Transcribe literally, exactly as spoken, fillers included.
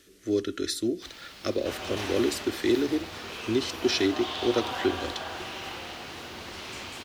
wurde durchsucht, aber auf Cornwallis Befehle hin nicht beschädigt oder geplündert.